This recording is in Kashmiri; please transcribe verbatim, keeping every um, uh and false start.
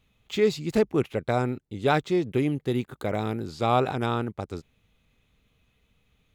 چھِ أسۍ یِتھٕے پٲٹھۍ رَٹان یا چھِ أسۍ دوٚیِم طٔریٖقہٕ کَران زال اَنان پَتہٕ